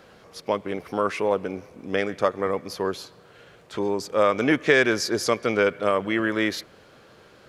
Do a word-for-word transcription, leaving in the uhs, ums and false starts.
Splunk being commercial, I've been mainly talking about open source tools. Uh, the new kit is, is something that uh, we released